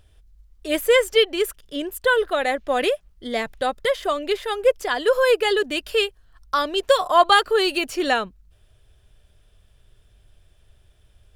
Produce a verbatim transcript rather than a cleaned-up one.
SSD disk install করার পরে ল্যাপটপটা সঙ্গে সঙ্গে চালু হয়ে গেল দেখে আমি তো অবাক হয়ে গেছিলাম!